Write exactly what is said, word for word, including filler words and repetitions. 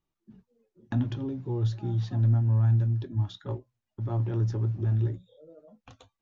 Anatoly Gorsky sent a memorandum to Moscow about Elizabeth Bentley.